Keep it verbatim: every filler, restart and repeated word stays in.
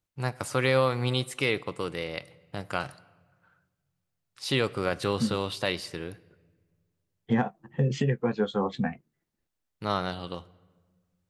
なんかそれを身につけることで、なんか視力が上うん。昇したりする。いや、視力は上昇しない。ああ、なるほど。